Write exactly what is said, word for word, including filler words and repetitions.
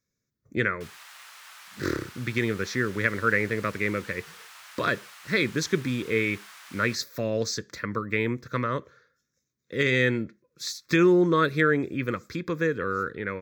you know, beginning of this year. We haven't heard anything about the game. Okay. But, hey, this could be a nice fall September game to come out. And still not hearing even a peep of it or, you know,